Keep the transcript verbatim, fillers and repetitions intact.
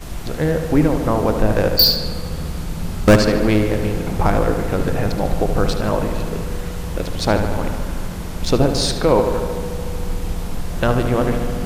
So, eh, we don't know what that is. When I say we, I mean compiler, because it has multiple personalities, but that's beside the point. So that scope, now that you understand,